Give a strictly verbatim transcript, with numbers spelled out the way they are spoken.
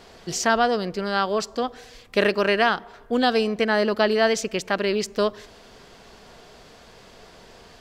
El sábado veintiuno de agosto, que recorrerá una veintena de localidades y que está previsto